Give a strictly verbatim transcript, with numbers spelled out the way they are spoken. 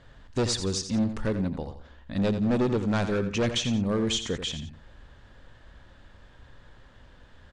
This was impregnable, and admitted of neither objection nor restriction.